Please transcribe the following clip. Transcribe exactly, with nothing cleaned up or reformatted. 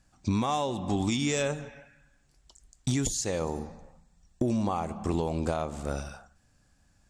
Mal bulia e o céu o mar prolongava.